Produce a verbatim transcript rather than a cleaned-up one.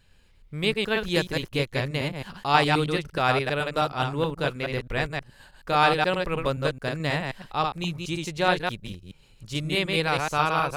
में घटिया तरीके कन्नै आयोजत कार्यक्रम दा अनुभव करने दे परैंत्त कार्यक्रम प्रबंधक कन्नै अपनी जिच्च जाह्‌र कीती जि'न्नै मेरा सारा